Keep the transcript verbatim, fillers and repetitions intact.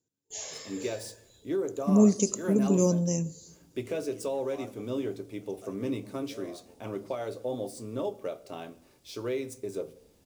Мультик «Влюбленные». Because it's already familiar to people from many countries and requires almost no prep time, charades is a